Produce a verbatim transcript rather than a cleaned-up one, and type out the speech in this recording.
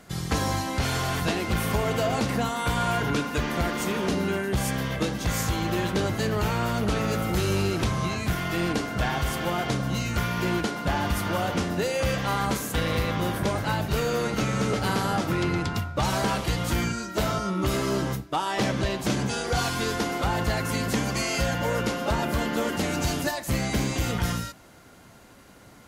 Thank you for the card with the cartoon nurse, but you see there's nothing wrong with me. You think that's what you think, that's what they all say before I blow you away. Buy rocket to the moon, buy airplane to the rocket, buy taxi to the airport, buy front door to the taxi.